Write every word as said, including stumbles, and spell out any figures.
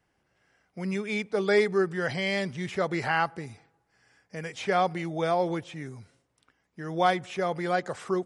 When you eat the labor of your hands, you shall be happy, and it shall be well with you. Your wife shall be like a fruit